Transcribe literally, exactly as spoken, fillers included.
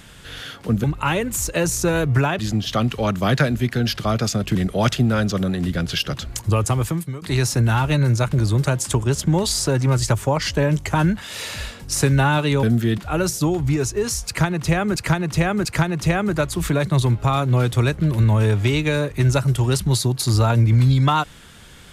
Und um eins, es äh, bleibt diesen Standort weiterentwickeln, strahlt das natürlich in den Ort hinein, sondern in die ganze Stadt. So, jetzt haben wir fünf mögliche Szenarien in Sachen Gesundheitstourismus, äh, die man sich da vorstellen kann. Szenario, wenn wir alles so, wie es ist, keine Therme, keine Therme, keine Therme, dazu vielleicht noch so ein paar neue Toiletten und neue Wege in Sachen Tourismus sozusagen, die minimal